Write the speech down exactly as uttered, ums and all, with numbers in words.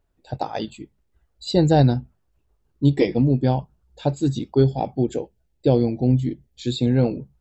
他答一句。现在呢，你给个目标，他自己规划步骤，调用工具，执行任务，